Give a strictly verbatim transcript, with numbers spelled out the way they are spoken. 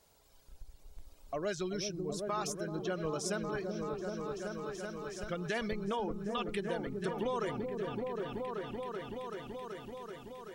A resolution was passed in the General Assembly condemning, no, not condemning, deploring